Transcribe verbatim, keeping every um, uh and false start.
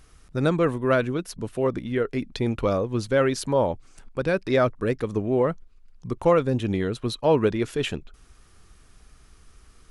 The number of graduates before the year eighteen twelve was very small, but at the outbreak of the war, the Corps of Engineers was already efficient.